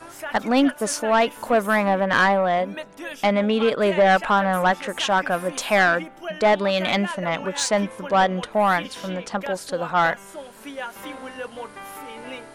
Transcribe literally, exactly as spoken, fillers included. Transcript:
At length a slight quivering of an eyelid, and immediately thereupon an electric shock of a terror, deadly and infinite, which sends the blood in torrents from the temples to the heart.